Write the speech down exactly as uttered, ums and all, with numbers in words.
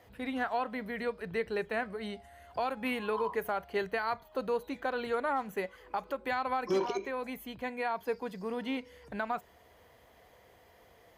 Free हैं और भी वीडियो देख लेते हैं और भी लोगों के साथ खेलते हैं। आप तो दोस्ती कर लियो ना हमसे, अब तो प्यार वार की बातें होगी, सीखेंगे आपसे कुछ। गुरुजी नमस्ते।